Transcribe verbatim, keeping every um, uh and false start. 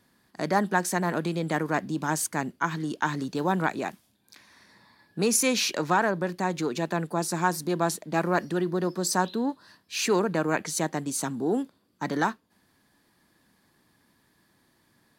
dan pelaksanaan ordinan darurat dibahaskan ahli-ahli Dewan Rakyat. Mesej viral bertajuk Jawatan Kuasa Khas Bebas Darurat dua ribu dua puluh satu, syur darurat kesihatan disambung adalah